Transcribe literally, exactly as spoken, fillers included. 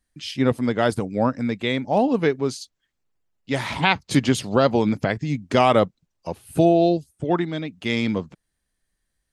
you know, from the guys that weren't in the game. All of it was, you have to just revel in the fact that you got a, a full forty minute game of